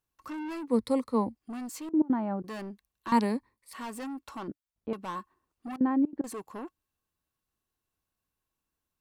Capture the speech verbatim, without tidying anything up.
फुखांनाय बथलखौ मोनसे मनायाव दोन आरो साजों थन एबा मनानि गोजौखौ